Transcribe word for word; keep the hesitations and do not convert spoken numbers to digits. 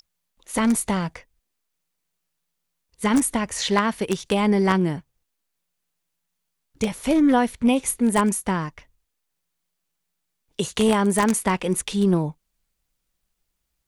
Samstag. Samstags schlafe ich gerne lange. Der Film läuft nächsten Samstag. Ich gehe am Samstag ins Kino.